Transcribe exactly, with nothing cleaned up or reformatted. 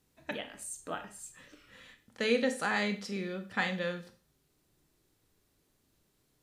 Yes, bless. They decide to kind of